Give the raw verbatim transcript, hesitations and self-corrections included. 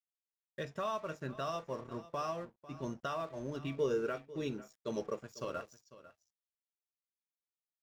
Estaba presentada por RuPaul y contaba con un equipo de drag queens como profesoras.